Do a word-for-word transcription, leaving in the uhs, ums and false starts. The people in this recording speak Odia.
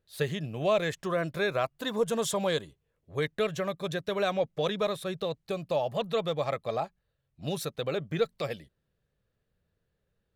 ସେହି ନୂଆ ରେଷ୍ଟୁରାଣ୍ଟରେ ରାତ୍ରିଭୋଜନ ସମୟରେ ୱେଟର ଜଣକ ଯେତେବେଳେ ଆମ ପରିବାର ସହିତ ଅତ୍ୟନ୍ତ ଅଭଦ୍ର ବ୍ୟବହାର କଲା, ମୁଁ ସେତେବେଳେ ବିରକ୍ତ ହେଲି।